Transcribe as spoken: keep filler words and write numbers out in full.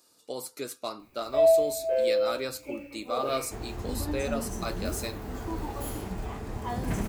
bosques pantanosos y en áreas cultivadas y costeras adyacentes.